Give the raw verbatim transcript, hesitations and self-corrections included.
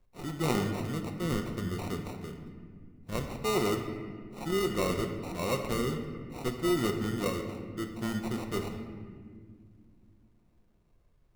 이상은 생각했는데 앞서는 수요가는 알아차는 대통령과 대통령